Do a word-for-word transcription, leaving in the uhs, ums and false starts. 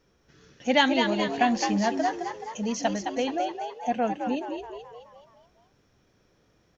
Era amigo de Frank Sinatra, Elizabeth Taylor, Errol Flynn